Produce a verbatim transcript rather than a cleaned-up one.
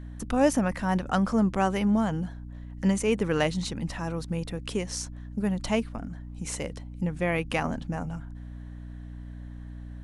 Suppose I'm a kind of uncle and brother in one, and as either relationship entitles me to a kiss, I'm going to take one, he said, in a very gallant manner.